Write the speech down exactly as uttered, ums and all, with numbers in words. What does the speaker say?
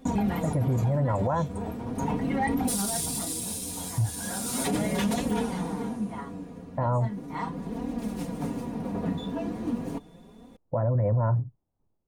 Cái chèo thuyền nghe nó ngầu quá. Sao không? Qua đâu đẹp hả?